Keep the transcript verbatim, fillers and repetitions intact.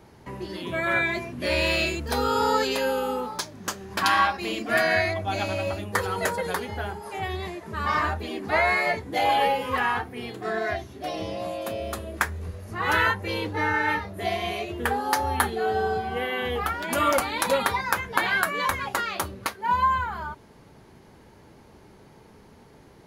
Happy birthday to you. Happy birthday to you. Happy birthday, happy birthday. Happy birthday to you. Yay. No, no.